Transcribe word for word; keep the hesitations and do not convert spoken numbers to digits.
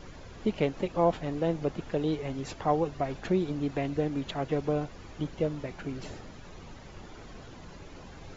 It can take off and land vertically and is powered by three independent rechargeable lithium batteries.